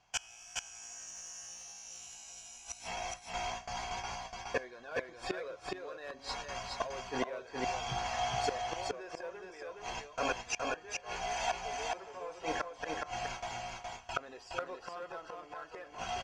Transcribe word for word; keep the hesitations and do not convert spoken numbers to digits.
There we go. Now I can feel it. Feel one edge all the way to the other. To the other. So hold this other wheel. I'm going to charge it. I'm going to circle contact on the market.